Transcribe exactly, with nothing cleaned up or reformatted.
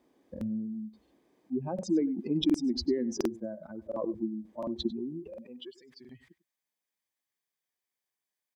And we had some interesting experiences that I thought would be fun to me and interesting to me.